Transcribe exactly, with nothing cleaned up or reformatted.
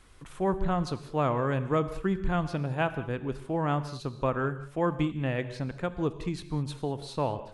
four pounds of flour and rub three pounds and a half of it with four ounces of butter, four beaten eggs and a couple of teaspoons full of salt.